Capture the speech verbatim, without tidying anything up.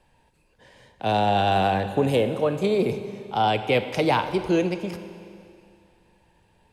คุณเห็นคนที่เก็บขยะที่พื้นที่